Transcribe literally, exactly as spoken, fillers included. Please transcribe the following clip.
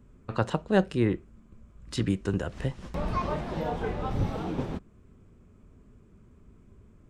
아까 타코야끼 집이 있던데 앞에?